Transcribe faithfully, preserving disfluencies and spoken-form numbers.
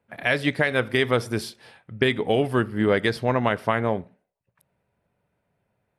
as you kind of gave us this big overview, I guess one of my final